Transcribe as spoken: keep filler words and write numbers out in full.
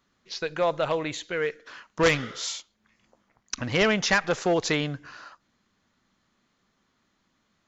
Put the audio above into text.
that God the Holy Spirit brings. And here in chapter fourteen,